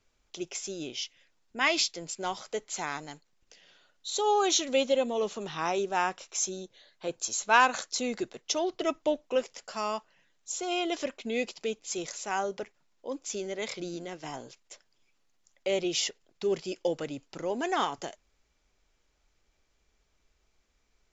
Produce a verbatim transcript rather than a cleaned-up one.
war, meistens nach den Zähnen. So war er wieder einmal auf dem Heimweg, hat sein Werkzeug über die Schulter gebuckelt, seelenvergnügt mit sich selber und seiner kleinen Welt. Er ist durch die obere Promenade